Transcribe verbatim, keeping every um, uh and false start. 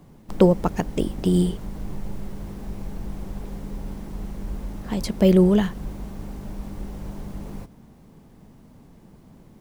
ตัวปกติดีใครจะไปรู้ล่ะ